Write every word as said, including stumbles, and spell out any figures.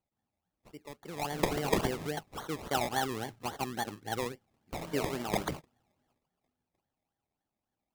Si tot trobarem una església subterrània de Sant Bernabé, del seu renom.